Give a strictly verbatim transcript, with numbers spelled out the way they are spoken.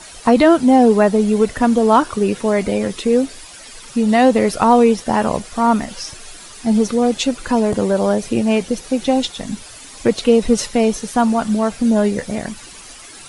I don't know whether you would come to Lockleigh for a day or two. You know there's always that old promise." And his lordship coloured a little as he made this suggestion, which gave his face a somewhat more familiar air.